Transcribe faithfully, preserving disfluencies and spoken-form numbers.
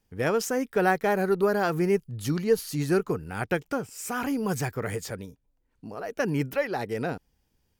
व्यावसायिक कलाकारहरूद्वारा अभिनीत जुलियस सिजरको नाटक त साह्रै मजाको रहेछ नि। मलाई त निद्रै लागेन।